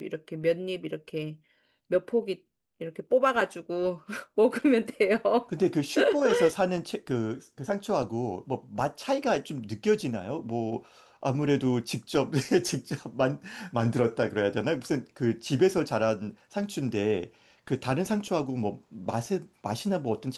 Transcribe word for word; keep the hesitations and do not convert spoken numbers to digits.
이렇게 몇 입 이렇게 몇 포기 이렇게 뽑아가지고 먹으면 돼요. 근데 그 슈퍼에서 사는 채, 그, 그 상추하고 뭐 맛 차이가 좀 느껴지나요? 뭐 아무래도 직접 직접 만, 만들었다 그래야 되나? 무슨 그 집에서 자란 상추인데 그 다른 상추하고 뭐 맛에 맛이나 뭐 어떤